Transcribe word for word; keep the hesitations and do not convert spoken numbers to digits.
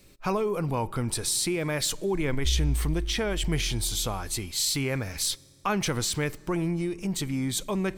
Hello and welcome to C M S Audio Mission from the Church Mission Society, C M S. I'm Trevor Smith, bringing you interviews on the